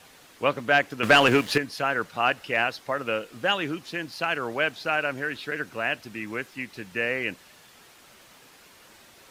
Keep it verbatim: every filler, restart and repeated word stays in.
Welcome back to the Valley Hoops Insider Podcast, part of the Valley Hoops Insider website. I'm Harry Schrader, glad to be with you today. And